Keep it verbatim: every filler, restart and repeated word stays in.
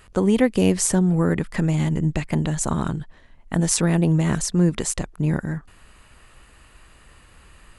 The leader gave some word of command and beckoned us on, and the surrounding mass moved a step nearer.